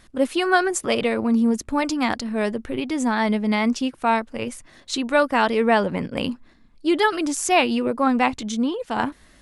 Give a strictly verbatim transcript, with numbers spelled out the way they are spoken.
But a few moments later, when he was pointing out to her the pretty design of an antique fireplace, she broke out irrelevantly. "You don't mean to say you were going back to Geneva?"